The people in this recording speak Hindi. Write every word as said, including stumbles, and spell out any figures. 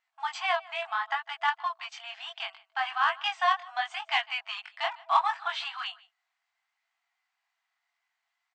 मुझे अपने माता पिता को पिछले वीकेंड परिवार के साथ मजे करते देखकर बहुत खुशी हुई।